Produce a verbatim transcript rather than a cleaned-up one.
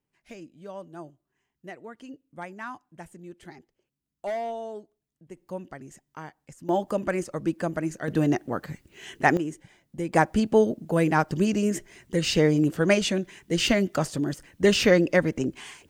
Hey, y'all know networking right now, that's a new trend. All the companies, are small companies or big companies, are doing networking. That means they got people going out to meetings, they're sharing information, they're sharing customers, they're sharing everything.